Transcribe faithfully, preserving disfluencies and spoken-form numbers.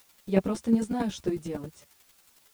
Я просто не знаю, что и делать.